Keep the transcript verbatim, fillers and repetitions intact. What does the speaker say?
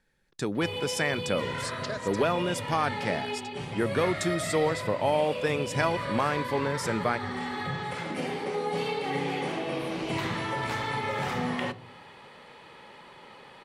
to With the Santos, the Wellness Podcast, your go-to source for all things health, mindfulness, and vi-